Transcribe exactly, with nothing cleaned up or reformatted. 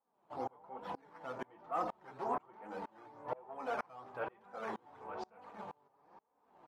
On va continuer fin deux mille vingt que d'autres Canadiens auront la chance d'aller travailler pour un statut.